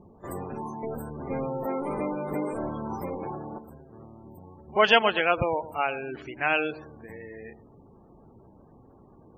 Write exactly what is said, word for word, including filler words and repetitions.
Pues ya hemos llegado al final de